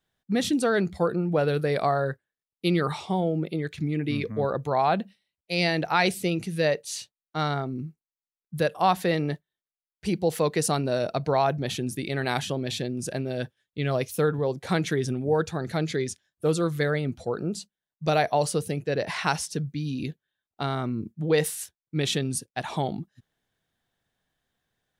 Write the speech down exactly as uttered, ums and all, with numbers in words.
Missions are important whether they are in your home, in your community, mm-hmm. or abroad. And I think that um, that often people focus on the abroad missions, the international missions, and the, you know, like third world countries and war-torn countries. Those are very important. But I also think that it has to be um, with missions at home.